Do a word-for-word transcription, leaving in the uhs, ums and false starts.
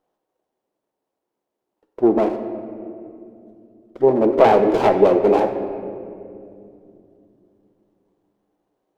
ถูกไหมเรื่องมันกลายเป็นข่าวใหญ่ไปแล้ว